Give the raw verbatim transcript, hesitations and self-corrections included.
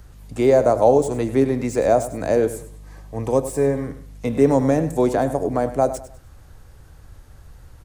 gehe ja da raus und ich will in diese ersten elf. Und trotzdem, in dem Moment, wo ich einfach um meinen Platz